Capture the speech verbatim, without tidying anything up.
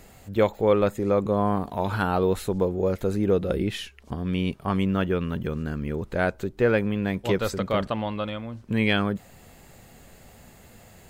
gyakorlatilag a, a hálószoba volt az iroda is, ami, ami nagyon-nagyon nem jó. Tehát, hogy tényleg mindenképp... Pont ezt szerintem... akartam mondani amúgy. Igen, hogy